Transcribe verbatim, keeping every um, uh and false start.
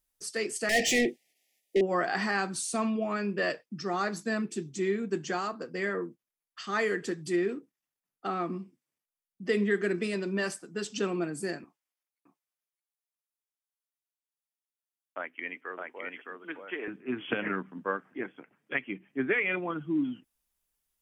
state statute or have someone that drives them to do the job that they're hired to do, um, then you're going to be in the mess that this gentleman is in. Thank you. Any further questions? Any further questions? Is Senator from Burke? Yes, sir. Thank you. Is there anyone who's